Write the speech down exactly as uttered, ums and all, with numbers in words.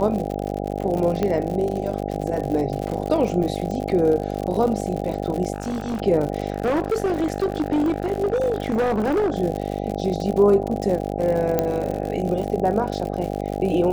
Rome pour manger la meilleure pizza de ma vie. Pourtant, je me suis dit que Rome, c'est hyper touristique. Mais en plus, un resto, tu payais pas de mille, tu vois, vraiment. Je, je, je dis, bon, écoute, euh, il me restait de la marche après. Et on,